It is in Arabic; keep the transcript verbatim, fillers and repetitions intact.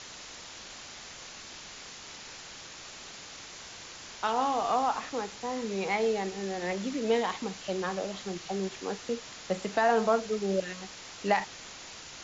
اه اه احمد فهمي، اي انا انا أنا جه في دماغي احمد حلمي، قاعده اقول احمد حلمي مش ممثل، بس فعلا برضو. لا.